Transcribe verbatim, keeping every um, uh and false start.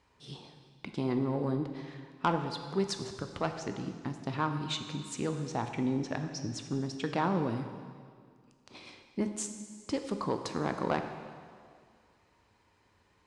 began Roland, out of his wits with perplexity as to how he should conceal his afternoon's absence from Mister Galloway. It's difficult to recollect